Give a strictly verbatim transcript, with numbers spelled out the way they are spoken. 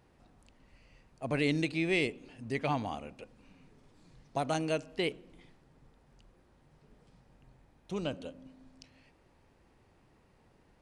අපිට එන්න කිව්වේ දෙකමාරට. පටන් ගත්තේ තුනට.